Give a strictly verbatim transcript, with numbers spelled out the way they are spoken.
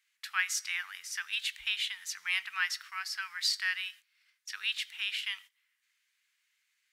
twice daily. So each patient is a randomized crossover study. So each patient